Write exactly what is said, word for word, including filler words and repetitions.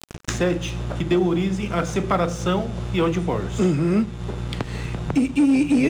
sete que deu origem à separação e ao divórcio. Uhum. E, e,